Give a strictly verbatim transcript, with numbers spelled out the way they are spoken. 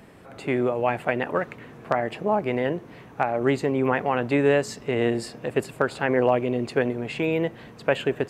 to a Wi-Fi network prior to logging in. Uh, reason you might want to do this is if it's the first time you're logging into a new machine, especially if it's